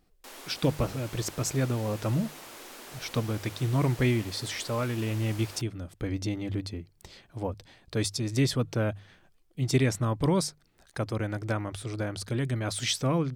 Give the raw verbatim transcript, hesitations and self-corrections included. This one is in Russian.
что последовало тому, чтобы такие нормы появились, и существовали ли они объективно в поведении людей. Вот. То есть здесь вот интересный вопрос, который иногда мы обсуждаем с коллегами, а существовал ли